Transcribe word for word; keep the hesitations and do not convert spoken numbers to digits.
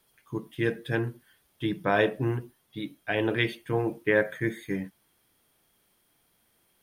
diskutierten die beiden die Einrichtung der Küche.